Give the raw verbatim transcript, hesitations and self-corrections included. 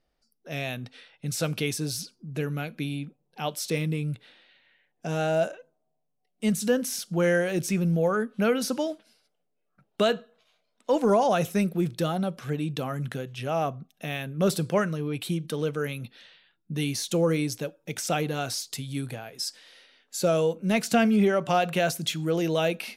And in some cases, there might be outstanding uh, incidents where it's even more noticeable. But overall, I think we've done a pretty darn good job. And most importantly, we keep delivering the stories that excite us to you guys. So next time you hear a podcast that you really like,